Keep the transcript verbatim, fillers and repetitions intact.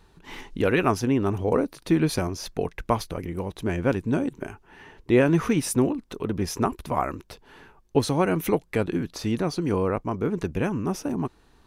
Jag redan sedan innan har ett Tylösands Sport bastuaggregat som jag är väldigt nöjd med. Det är energisnålt och det blir snabbt varmt. Och så har det en flockad utsida som gör att man behöver inte bränna sig om man